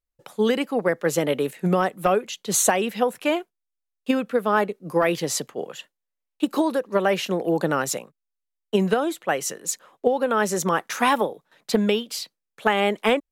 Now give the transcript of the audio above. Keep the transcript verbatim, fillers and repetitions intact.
political representative who might vote to save healthcare, he would provide greater support. He called it relational organising. In those places, organisers might travel to meet, plan and